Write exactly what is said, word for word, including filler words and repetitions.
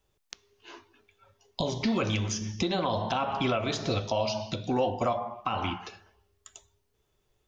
Els juvenils tenen el cap i la resta de cos de color groc pàl·lid.